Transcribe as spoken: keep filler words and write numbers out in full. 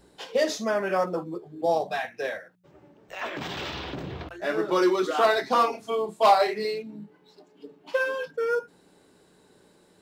Kiss mounted on the wall back there. Everybody was trying to kung fu fighting.